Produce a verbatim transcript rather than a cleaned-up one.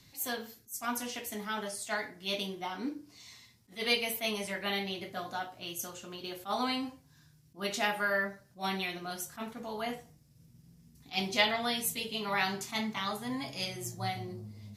of sponsorships and how to start getting them. The biggest thing is you're going to need to build up a social media following, whichever one you're the most comfortable with. And generally speaking, around ten thousand is when